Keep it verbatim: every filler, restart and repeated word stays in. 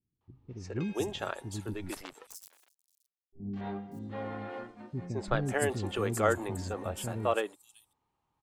instead of wind chimes for the gazebo. Since my parents enjoy gardening so much, I thought I'd